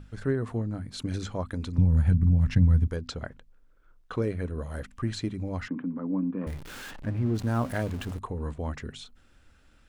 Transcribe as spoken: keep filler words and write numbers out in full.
For three or four nights, Missus Hawkins and Laura had been watching by the bedside. Clay had arrived, preceding Washington by one day, and he was now added to the corps of watchers.